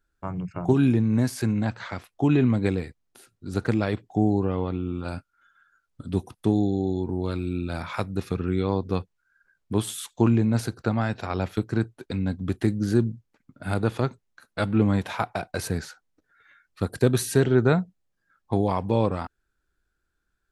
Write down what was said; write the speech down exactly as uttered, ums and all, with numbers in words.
عنه فعلا. كل الناس الناجحة في كل المجالات، إذا كان لعيب كورة ولا دكتور ولا حد في الرياضة، بص كل الناس اجتمعت على فكرة إنك بتجذب هدفك قبل ما يتحقق أساسا. فكتاب السر ده هو عبارة